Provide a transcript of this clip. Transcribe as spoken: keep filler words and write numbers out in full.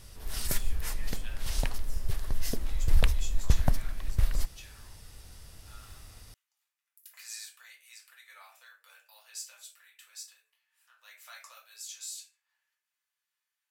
Fight Club is just